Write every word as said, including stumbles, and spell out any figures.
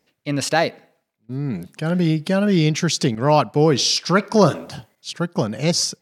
in the state. Mm, gonna be gonna be interesting, right, boys? Strickland, Strickland, S